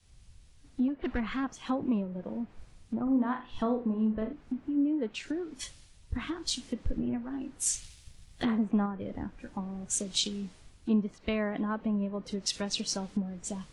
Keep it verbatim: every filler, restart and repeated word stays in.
You could perhaps help me a little. No, not help me, but if you knew the truth, perhaps you could put me to rights. That is not it, after all, said she, in despair at not being able to express herself more exactly.